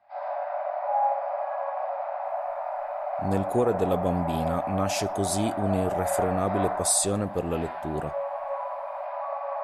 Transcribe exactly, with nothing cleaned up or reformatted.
Nel cuore della bambina nasce così un'irrefrenabile passione per la lettura.